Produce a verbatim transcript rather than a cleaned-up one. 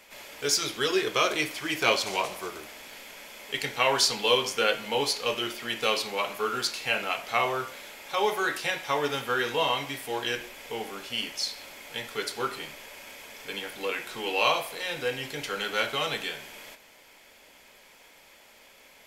This is really about a three thousand watt inverter. It can power some loads that most other three thousand watt inverters cannot power. However, it can't power them very long before it overheats and quits working. Then you have to let it cool off, and then you can turn it back on again.